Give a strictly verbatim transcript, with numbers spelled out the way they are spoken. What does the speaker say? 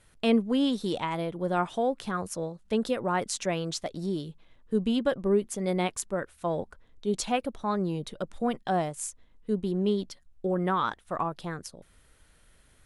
And we, he added, with our whole counsel, think it right strange that ye, who be but brutes and inexpert folk, do take upon you to appoint us, who be meet or not for our counsel.